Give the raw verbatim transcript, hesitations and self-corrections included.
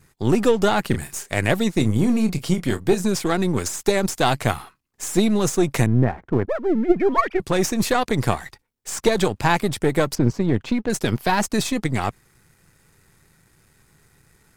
legal documents, and everything you need to keep your business running with Stamps dot com. Seamlessly connect with every major marketplace and shopping cart. Schedule package pickups and see your cheapest and fastest shipping options.